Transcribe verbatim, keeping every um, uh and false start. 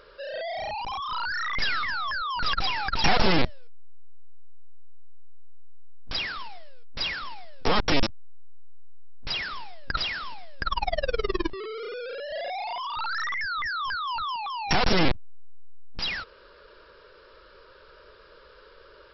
Happy. Lucky. Happy.